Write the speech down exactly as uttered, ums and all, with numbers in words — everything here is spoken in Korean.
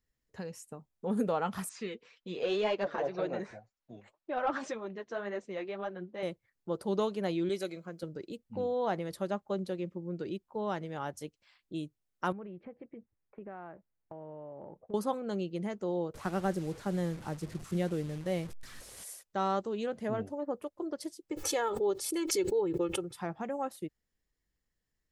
못하겠어. 오늘 너랑 같이 이 에이아이가 저도 가지고 있는 마찬가지야. 응. 여러 가지 문제점에 대해서 얘기해봤는데, 뭐 도덕이나 윤리적인 관점도 응. 있고, 아니면 저작권적인 부분도 있고, 아니면 아직 이, 아무리 이 챗지피티가 고성능이긴 해도 다가가지 못하는 아직 그 분야도 있는데, 나도 이런 대화를 응. 통해서 조금 더 챗지피티하고 친해지고 이걸 좀 잘 활용할 수 있,